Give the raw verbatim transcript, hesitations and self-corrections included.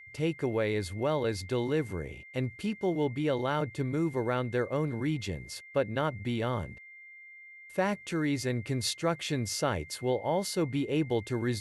takeaway as well as delivery, and people will be allowed to move around their own regions, but not beyond. Factories and construction sites will also be able to resume